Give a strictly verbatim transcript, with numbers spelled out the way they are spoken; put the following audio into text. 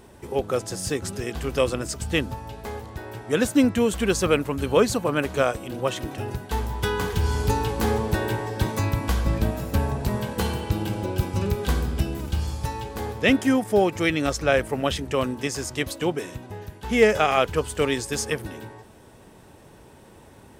August sixth, twenty sixteen. You are listening to Studio seven from the Voice of America in Washington. Thank you for joining us live from Washington. This is Gibbs Dube. Here are our top stories this evening.